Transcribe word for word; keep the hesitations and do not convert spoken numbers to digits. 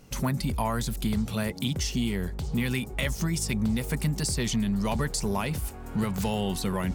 twenty hours of gameplay each year, nearly every significant decision in Robert's life revolves around